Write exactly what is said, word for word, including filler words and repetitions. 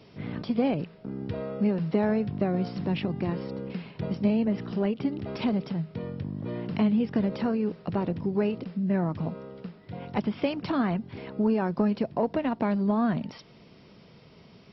Today, we have a very, very special guest. His name is Clayton Tennyson, and he's going to tell you about a great miracle. At the same time, we are going to open up our lines